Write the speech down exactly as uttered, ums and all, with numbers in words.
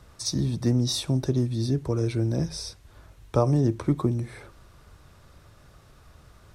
Massif d'émissions télévisées pour la jeunesse, parmi les plus connues.